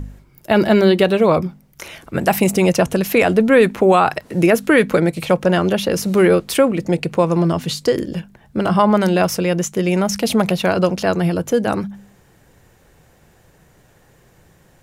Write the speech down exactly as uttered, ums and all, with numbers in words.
En, en ny garderob? Ja, men där finns det inget rätt eller fel. Det beror ju på, dels beror det på hur mycket kroppen ändrar sig. Så beror det otroligt mycket på vad man har för stil. Men har man en lös och ledig stil innan så kanske man kan köra de kläderna hela tiden.